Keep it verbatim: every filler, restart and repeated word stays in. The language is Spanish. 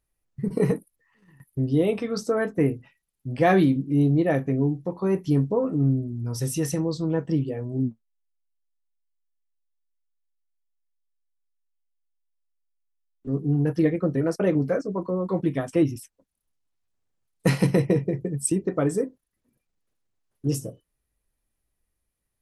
Bien, qué gusto verte. Gaby, y mira, tengo un poco de tiempo. mm, No sé si hacemos una trivia. un- una trivia que contenga unas preguntas un poco complicadas. ¿Qué dices? ¿Sí? ¿Te parece? Listo.